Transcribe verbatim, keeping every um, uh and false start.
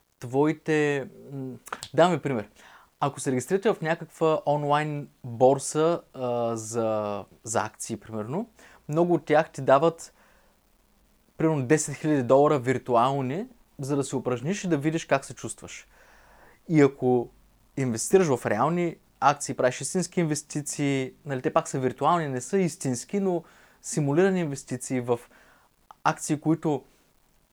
твоите... Даваме пример. Ако се регистрирате в някаква онлайн борса а, за, за акции, примерно, много от тях ти дават примерно десет хиляди долара виртуални, за да се упражниш и да видиш как се чувстваш. И ако инвестираш в реални акции, правиш истински инвестиции, нали, те пак са виртуални, не са истински, но симулирани инвестиции в акции, които